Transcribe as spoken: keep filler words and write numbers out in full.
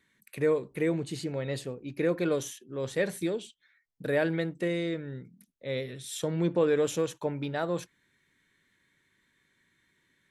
Creo, creo muchísimo en eso y creo que los, los hercios realmente mm, eh, son muy poderosos combinados